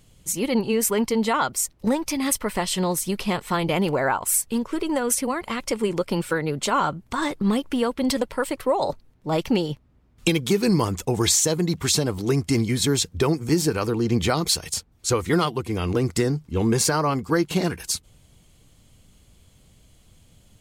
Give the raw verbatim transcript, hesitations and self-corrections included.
You didn't use LinkedIn Jobs. LinkedIn has professionals you can't find anywhere else, including those who aren't actively looking for a new job, but might be open to the perfect role, like me. In a given month, over seventy percent of LinkedIn users don't visit other leading job sites. So if you're not looking on LinkedIn, you'll miss out on great candidates.